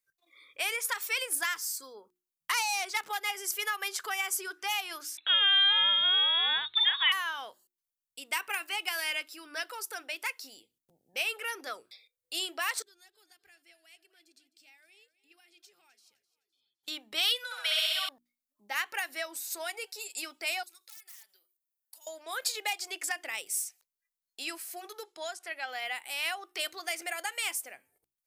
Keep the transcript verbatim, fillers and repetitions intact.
Ele está felizaço. Aê, japoneses finalmente conhecem o Tails. E dá pra ver, galera, que o Knuckles também tá aqui. Bem grandão. E embaixo do Knuckles dá pra ver o Eggman de Jim Carrey e o Agente Rocha. E bem no meio dá pra ver o Sonic e o Tails no tornado, com um monte de Badniks atrás. E o fundo do pôster, galera, é o Templo da Esmeralda Mestra.